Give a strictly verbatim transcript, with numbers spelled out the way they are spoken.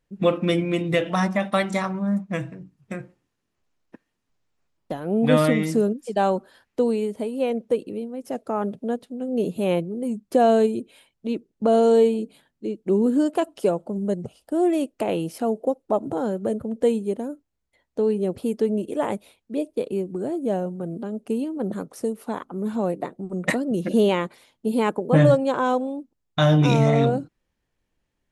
Một mình mình được ba cha con chăm á. Chẳng có sung Rồi. sướng gì đâu. Tôi thấy ghen tị với mấy cha con nó chúng nó nghỉ hè chúng nó đi chơi, đi bơi, đi đủ thứ các kiểu, còn mình thì cứ đi cày sâu cuốc bấm ở bên công ty gì đó. Tôi nhiều khi tôi nghĩ lại, biết vậy bữa giờ mình đăng ký mình học sư phạm hồi đặng mình có nghỉ hè. Nghỉ hè cũng có lương nha ông. Ờ, nghỉ hè. Ờ.